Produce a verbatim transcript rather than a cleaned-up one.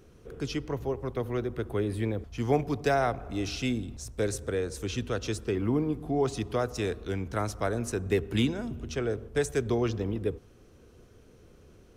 cât și portofoliul de pe coeziune. Și vom putea ieși, sper, spre sfârșitul acestei luni cu o situație în transparență deplină, cu cele peste douăzeci de mii de